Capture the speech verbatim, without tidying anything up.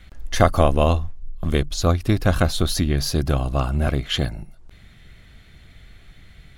چکاوا، وبسایت تخصصی صدا و نریشن.